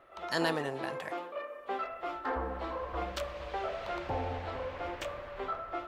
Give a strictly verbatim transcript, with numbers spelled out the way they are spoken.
and I'm an inventor.